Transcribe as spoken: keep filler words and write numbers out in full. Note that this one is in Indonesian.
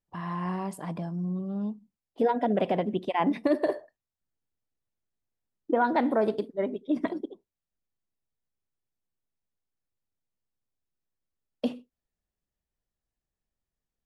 Pas, adem. Hilangkan mereka dari pikiran. Hilangkan proyek itu dari pikiran. Eh,